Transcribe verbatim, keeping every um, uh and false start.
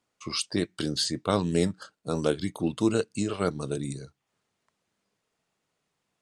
Sosté principalment en l'agricultura i ramaderia.